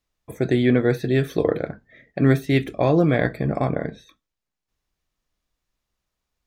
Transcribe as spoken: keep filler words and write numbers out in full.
for the University of Florida and received All-American honors.